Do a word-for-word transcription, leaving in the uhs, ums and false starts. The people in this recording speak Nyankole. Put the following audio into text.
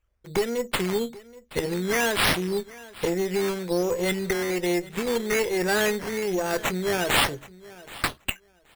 Emiti, ebinyaatsi ebibingo endere byine erangi ya kinyaatsi.